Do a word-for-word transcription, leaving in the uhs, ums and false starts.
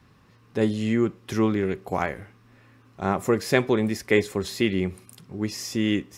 that you truly require. Uh, for example, in this case for city, we see